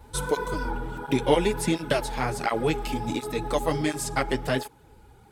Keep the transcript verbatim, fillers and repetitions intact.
spoken. The only thing that has awakened is the government's appetite